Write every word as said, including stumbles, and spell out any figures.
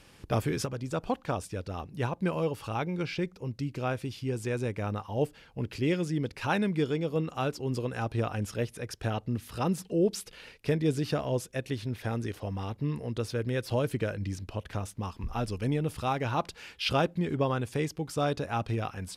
Dafür ist aber dieser Podcast ja da. Ihr habt mir eure Fragen geschickt und die greife ich hier sehr, sehr gerne auf und kläre sie mit keinem Geringeren als unseren R P R eins Rechtsexperten Franz Obst. Kennt ihr sicher aus etlichen Fernsehformaten und das werden wir jetzt häufiger in diesem Podcast machen. Also, wenn ihr eine Frage habt, schreibt mir über meine Facebook-Seite R P R eins